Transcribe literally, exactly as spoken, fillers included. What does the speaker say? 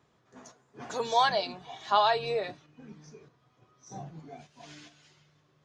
Good morning, how are you?